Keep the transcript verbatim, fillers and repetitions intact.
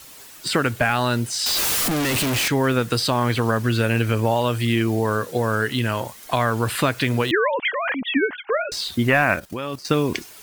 sort of balance making sure that the songs are representative of all of you, or, or, you know, are reflecting what you're all trying to express? Yeah. Well, so